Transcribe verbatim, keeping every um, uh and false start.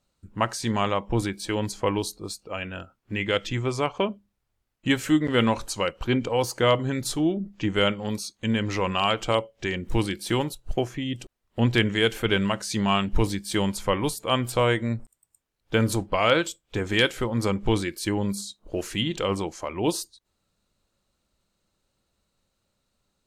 Maximaler Positionsverlust ist eine negative Sache. Hier fügen wir noch zwei Printausgaben hinzu, die werden uns in dem Journal-Tab den Positionsprofit und den Wert für den maximalen Positionsverlust anzeigen. Denn sobald der Wert für unseren Positionsprofit, also Verlust,